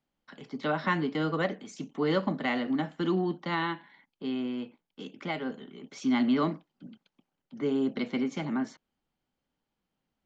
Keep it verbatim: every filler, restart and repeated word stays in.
Estoy trabajando y tengo que comer, si puedo comprar alguna fruta, eh, eh, claro, eh, sin almidón, de preferencia la manzana